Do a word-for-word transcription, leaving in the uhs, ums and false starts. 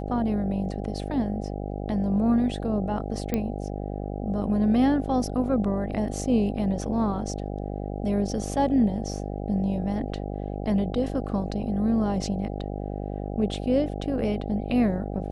body remains with his friends, and the mourners go about the streets. But when a man falls overboard at sea and is lost, there is a suddenness in the event and a difficulty in realizing it, which give to it an air of